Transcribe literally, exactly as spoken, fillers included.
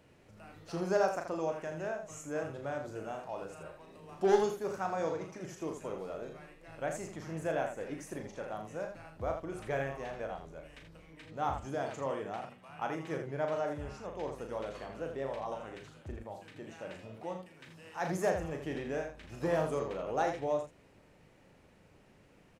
Shumizalar qilayotganda sizlar nima bizdan olasizlar? Полностью hamma yog'i ikki uch to'rt soy bo'ladi. Rossiyskiy shumizalarni ekstrem ishlatamiz va plus garantiya ham beramiz. Narx juda ham chiroyli narx. Orientir Mirabadavining to'g'risida joylashganmiz. Bemalol aloqaga chiqib telefon kelishlaringiz mumkin. Обязательно kelinglar, juda ham zo'r bo'ladi. Like bos.